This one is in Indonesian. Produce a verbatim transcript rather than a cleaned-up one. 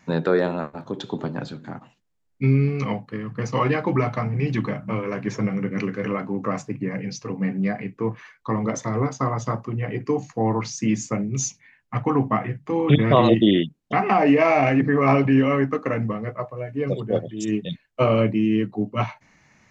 Nah, itu yang aku cukup banyak suka. Hmm, oke oke. Soalnya aku belakang ini juga eh, lagi senang dengar-dengar lagu klasik ya. Instrumennya itu kalau nggak salah salah satunya itu Four Seasons. Aku lupa itu dari Vivaldi. ah ya Vivaldi. Oh itu keren banget. Apalagi yang udah di Terus, ya. eh, digubah